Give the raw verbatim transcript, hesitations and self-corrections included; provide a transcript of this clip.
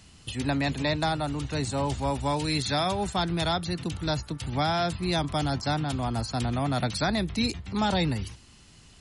Zola miandrinay nan'olotra izao vaovao izao fa ny miarahaba izay tompo lasy tompo vavy ampanajana no anasananao narak'izany amin'ity maraina ity.